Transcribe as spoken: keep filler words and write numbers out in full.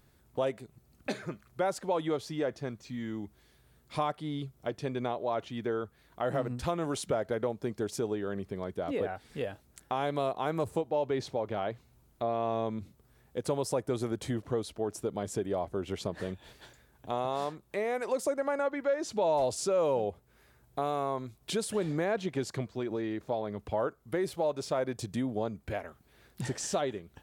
Like, basketball, U F C, I tend to... Hockey, I tend to not watch either. I have mm-hmm. a ton of respect. I don't think they're silly or anything like that. Yeah, but yeah. I'm a, I'm a football, baseball guy. Um, it's almost like those are the two pro sports that my city offers or something. um, and it looks like there might not be baseball. So um, just when Magic is completely falling apart, baseball decided to do one better. It's exciting.